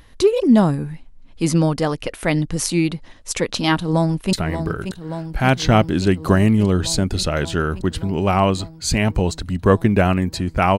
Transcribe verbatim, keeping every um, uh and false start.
Do you know, his more delicate friend pursued, stretching out a long finger. Steinberg. PatchShop is a granular synthesizer which allows samples to be broken down into thousands